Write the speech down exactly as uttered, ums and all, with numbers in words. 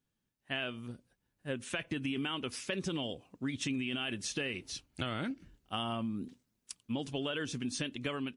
have affected the amount of fentanyl reaching the United States. All right. Um, multiple letters have been sent to government